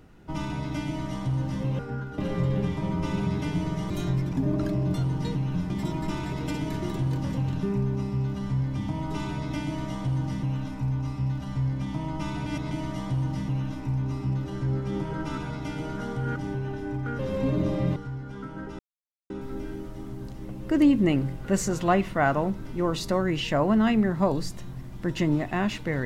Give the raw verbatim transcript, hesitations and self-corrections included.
Good evening, this is Life Rattle, your story show, and I'm your host, Virginia Ashbury.